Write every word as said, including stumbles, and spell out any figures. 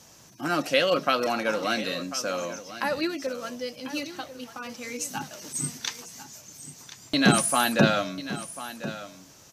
I don't know, Kayla would probably want to go to London, so... I, we would go to London, and he would help me find Harry Styles. You know, find, um... You know, find, um...